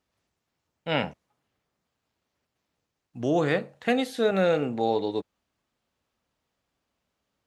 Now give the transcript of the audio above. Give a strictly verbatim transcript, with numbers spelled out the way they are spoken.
응. 뭐 해? 테니스는 뭐 너도